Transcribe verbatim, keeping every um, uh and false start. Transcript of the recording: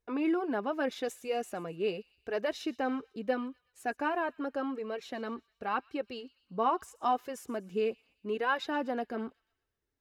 तमिळुनववर्षस्य समये प्रदर्शितम् इदं सकारात्मकं विमर्शनं प्राप्यापि बाक्स् आफिस् मध्ये निराशाजनकम्।